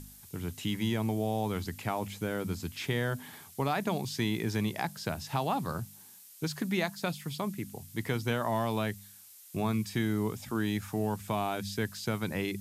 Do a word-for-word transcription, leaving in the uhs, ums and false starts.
There's a T V on the wall. There's a couch there. There's a chair. What I don't see is any excess. However, this could be excess for some people because there are like one, two, three, four, five, six, seven, eight,